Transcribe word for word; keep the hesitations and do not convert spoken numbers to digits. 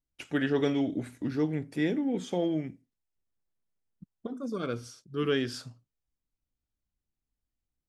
Tipo, ele jogando o, o jogo inteiro ou só o. Quantas horas dura isso?